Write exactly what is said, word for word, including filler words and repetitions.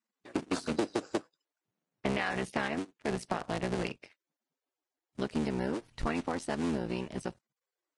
And now it is time for the Spotlight of the Week. Looking to move? twenty-four seven Moving is a